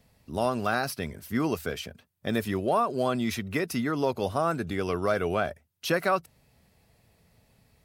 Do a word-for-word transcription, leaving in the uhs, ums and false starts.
long-lasting and fuel-efficient. And if you want one, you should get to your local Honda dealer right away. Check out